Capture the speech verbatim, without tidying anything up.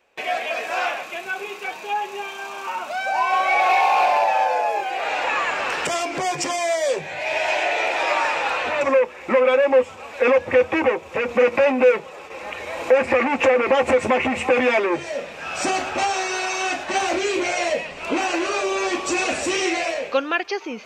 Lograremos el objetivo que pretende esta lucha de bases magisteriales. Zapata vive, la lucha sigue. Con marchas